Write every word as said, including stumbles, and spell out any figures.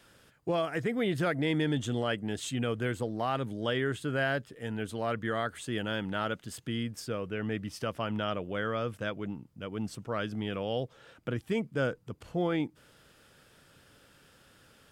Well, I think when you talk name, image, and likeness, you know, there's a lot of layers to that, and there's a lot of bureaucracy, and I am not up to speed, so there may be stuff I'm not aware of. That wouldn't that wouldn't surprise me at all. But I think the the point